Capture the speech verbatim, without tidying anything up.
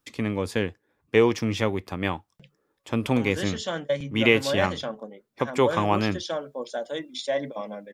시키는 것을 매우 중시하고 있다며 전통 계승, 미래 지향, 협조 강화는